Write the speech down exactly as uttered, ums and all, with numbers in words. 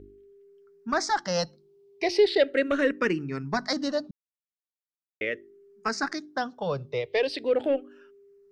Masakit kasi syempre mahal pa rin yun, but I didn't it. Masakit ng konti. Pero siguro kung